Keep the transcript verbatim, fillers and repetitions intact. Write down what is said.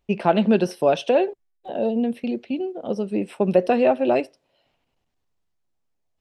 Wie kann ich mir das vorstellen, äh, in den Philippinen? Also, wie vom Wetter her vielleicht?